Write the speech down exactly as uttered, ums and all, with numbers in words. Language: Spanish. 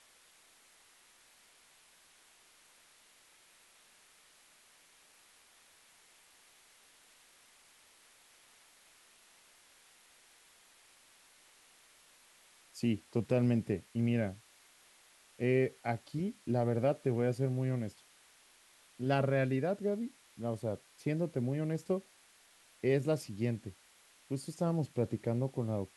Sí, totalmente. Y mira, eh, aquí la verdad te voy a ser muy honesto. La realidad, Gaby, la- o sea, siéndote muy honesto, es la siguiente. Justo estábamos platicando con la